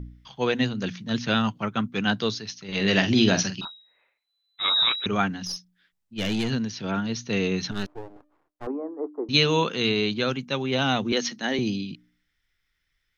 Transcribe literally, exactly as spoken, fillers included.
jóvenes donde al final se van a jugar campeonatos este, de las ligas aquí, peruanas. Y ahí es donde se van, este, se van a... Diego, eh, ya ahorita voy a, voy a cenar y